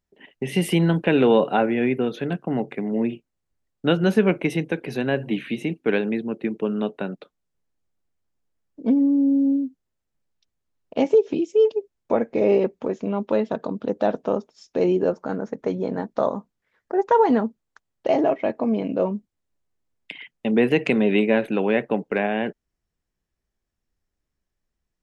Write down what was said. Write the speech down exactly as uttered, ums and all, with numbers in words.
Ese sí nunca lo había oído. Suena como que muy... No, no sé por qué siento que suena difícil, pero al mismo tiempo no tanto. Mm, es difícil porque pues no puedes a completar todos tus pedidos cuando se te llena todo. Pero está bueno, te lo recomiendo. En vez de que me digas, lo voy a comprar